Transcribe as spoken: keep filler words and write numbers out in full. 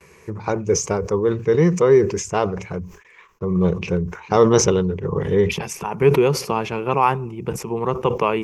يجيب حد استعبد؟ طب انت ليه طيب تستعبد حد؟ لما تحاول مثلا اللي هو ايه. مش هستعبده يا اسطى، هشغله عندي بس بمرتب ضعيف.